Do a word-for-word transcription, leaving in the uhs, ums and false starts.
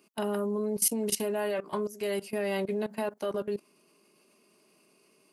Eee, bunun için bir şeyler yapmamız gerekiyor. Yani günlük hayatta alabil